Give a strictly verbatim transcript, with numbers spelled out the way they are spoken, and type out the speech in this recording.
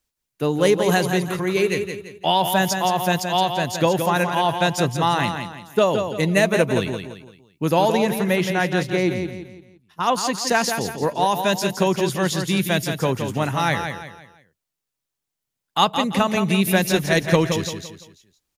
The label has been created. Offense, offense, offense. Go find an offensive mind. So, inevitably, with all the information I just gave you, how successful were offensive coaches versus defensive coaches when hired? Up-and-coming defensive head coaches